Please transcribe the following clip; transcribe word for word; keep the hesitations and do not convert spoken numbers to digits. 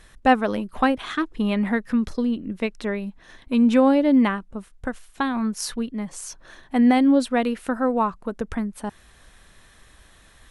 Beverly, quite happy in her complete victory, enjoyed a nap of profound sweetness, and then was ready for her walk with the princess.